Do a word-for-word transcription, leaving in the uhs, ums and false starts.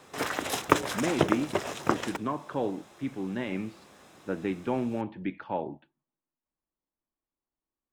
Maybe we should not call people names that they don't want to be called.